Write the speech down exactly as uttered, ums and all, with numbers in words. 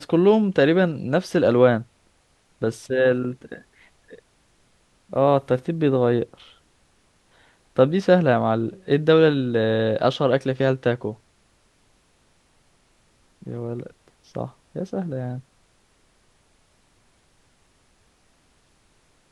كلهم تقريبا نفس الالوان. بس ال... اه الترتيب بيتغير. طب دي سهلة يا معلم، ايه الدولة اللي اشهر اكلة فيها التاكو؟ يا ولد، صح، يا سهلة يعني.